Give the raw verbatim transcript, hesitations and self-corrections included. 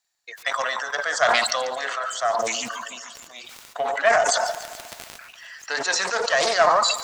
de corrientes de pensamiento muy, o sea, muy, muy, muy complejas. Entonces yo siento que ahí, digamos,